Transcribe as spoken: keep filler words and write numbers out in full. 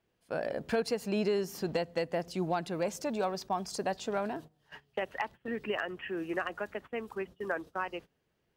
uh, protest leaders who, that, that, that you want arrested. Your response to that, Sharona? That's absolutely untrue. You know, I got that same question on Friday